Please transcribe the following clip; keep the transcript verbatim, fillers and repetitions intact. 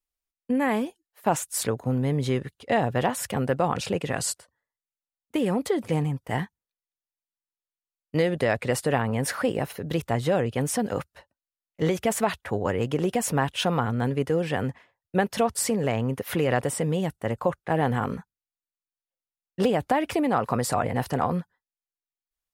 Nej, fastslog hon med mjuk, överraskande barnslig röst. Det är hon tydligen inte. Nu dök restaurangens chef, Britta Jörgensen, upp. Lika svarthårig, lika smärt som mannen vid dörren, men trots sin längd flera decimeter kortare än han. Letar kriminalkommissarien efter någon?